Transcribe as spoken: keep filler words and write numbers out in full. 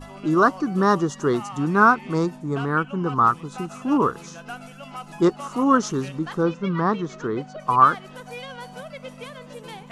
Elected magistrates do not make the American democracy flourish. It flourishes because the magistrates are